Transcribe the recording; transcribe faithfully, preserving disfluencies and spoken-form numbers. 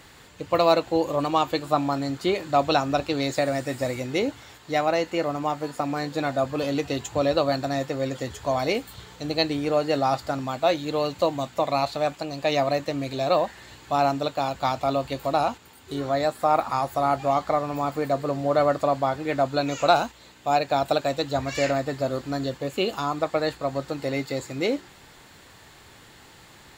ఇప్పటి వరకు రుణమాఫీకి సంబంధించి డబ్బులు అందరికీ వేసేయడం అయితే జరిగింది. ఎవరైతే రుణమాఫీకి సంబంధించిన డబ్బులు వెళ్ళి తెచ్చుకోలేదో వెంటనే అయితే వెళ్ళి తెచ్చుకోవాలి. ఎందుకంటే ఈ రోజే లాస్ట్ అనమాట. ఈ రోజుతో మొత్తం రాష్ట్ర వ్యాప్తంగా ఇంకా ఎవరైతే మిగిలారో వారందరి ఖాతాలోకి కూడా ఈ వైఎస్ఆర్ ఆసరా డ్వాక్రా రుణమాఫీ డబ్బులు మూడో విడతలో భాగంగా ఈ డబ్బులన్నీ కూడా వారి ఖాతాలకు అయితే జమ చేయడం అయితే జరుగుతుందని చెప్పేసి ఆంధ్రప్రదేశ్ ప్రభుత్వం తెలియజేసింది.